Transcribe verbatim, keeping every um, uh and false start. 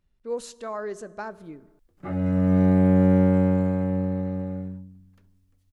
Your star is above you.